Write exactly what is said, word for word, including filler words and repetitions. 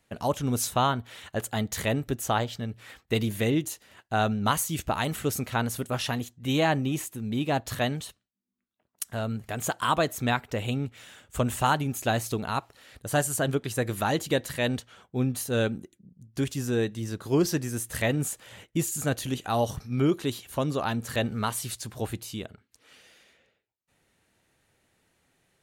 ein autonomes Fahren als einen Trend bezeichnen, der die Welt ähm, massiv beeinflussen kann. Es wird wahrscheinlich der nächste Megatrend. Ähm, ganze Arbeitsmärkte hängen von Fahrdienstleistungen ab. Das heißt, es ist ein wirklich sehr gewaltiger Trend und äh, durch diese diese Größe dieses Trends ist es natürlich auch möglich, von so einem Trend massiv zu profitieren.